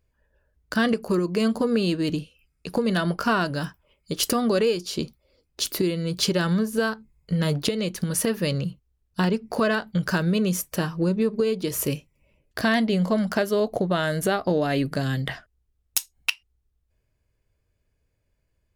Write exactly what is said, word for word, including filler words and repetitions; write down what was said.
kandi kuruga enkumi ibiri ikumi na mukaaga ekitongore eki kitwire nikiramuza na Janet Museveni arikukora nka minisita w'ebyobwegyese kandi nk'omukazi w'okubanza owa Uganda.